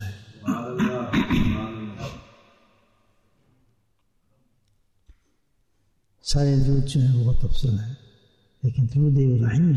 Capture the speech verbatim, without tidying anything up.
सारे रूप जो है बहुत अफसल है, लेकिन थ्रू देव रहम